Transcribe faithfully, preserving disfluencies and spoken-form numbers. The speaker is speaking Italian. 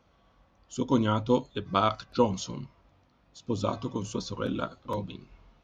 Suo cognato è Bart Johnson, sposato con sua sorella Robin.